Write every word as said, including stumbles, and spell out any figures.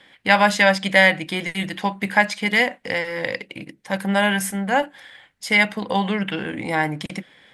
Yavaş yavaş giderdi, gelirdi. Top birkaç kere e, takımlar arasında şey yapıl olurdu yani, gidip